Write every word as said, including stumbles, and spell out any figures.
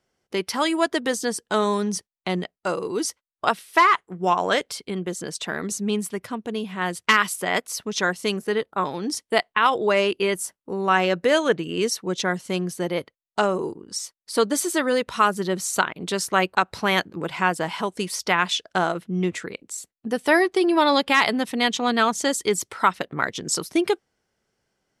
They tell you what the business owns and owes. A fat wallet, in business terms, means the company has assets, which are things that it owns, that outweigh its liabilities, which are things that it owes. So this is a really positive sign, just like a plant would has a healthy stash of nutrients. The third thing you want to look at in the financial analysis is profit margin. So think of